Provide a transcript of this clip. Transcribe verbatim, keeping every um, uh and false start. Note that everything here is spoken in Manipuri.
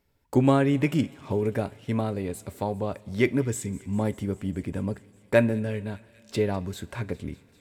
ꯀꯨꯃꯥꯔꯤꯗꯒꯤ ꯍꯧꯔꯒ ꯍꯤꯃꯥꯂꯌꯥꯁ ꯐꯥꯎꯕ ꯌꯦꯛꯅꯕꯁꯤꯡ ꯃꯥꯏꯊꯤꯕ ꯄꯤꯕꯒꯤꯗꯃꯛ ꯀꯟꯅꯅꯔꯅ ꯆꯦꯔꯥꯕꯨꯁꯨ ꯊꯥꯒꯠꯂꯤ꯫